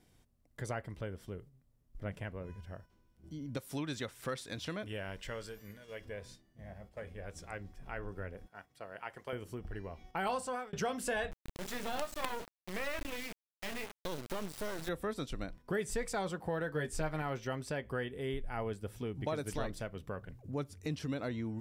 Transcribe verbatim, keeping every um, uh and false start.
because I can play the flute, but I can't play the guitar. The flute is your first instrument? Yeah, I chose it in, like this. Yeah, I play. Yeah, it's, I'm, I regret it. I'm sorry. I can play the flute pretty well. I also have a drum set, which is also manly. And it oh, drum set is your first instrument. Grade six, I was recorder. Grade seven, I was drum set. Grade eight, I was the flute because the drum like, set was broken. What instrument are you